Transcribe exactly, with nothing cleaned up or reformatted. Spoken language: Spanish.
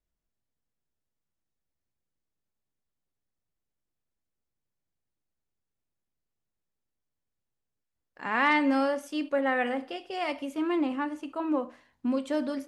Ah, no, sí, pues la verdad es que, que aquí se maneja así como muchos dulces